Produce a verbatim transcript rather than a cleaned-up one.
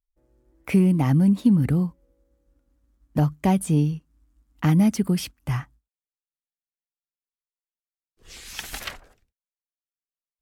그 남은 힘으로 너까지 안아주고 싶다.